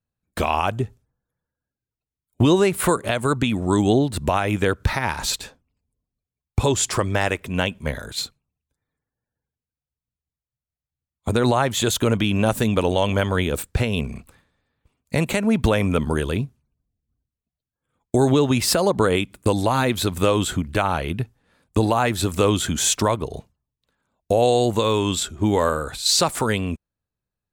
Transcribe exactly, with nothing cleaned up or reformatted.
God? Will they forever be ruled by their past, post-traumatic nightmares? Are their lives just going to be nothing but a long memory of pain? And can we blame them, really? Or will we celebrate the lives of those who died, the lives of those who struggle, all those who are suffering